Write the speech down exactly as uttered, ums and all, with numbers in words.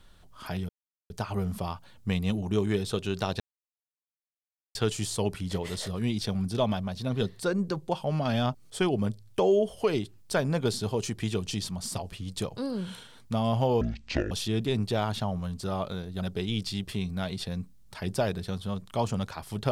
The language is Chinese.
还有大润发，每年五六月的时候，就是大家车去收啤酒的时候，因为以前我们知道买满精酿啤酒真的不好买啊，所以我们都会在那个时候去啤酒去什么扫啤酒，嗯，然后早期的店家，像我们知道呃，养的北艺极品，那以前还在的，像说高雄的卡夫特，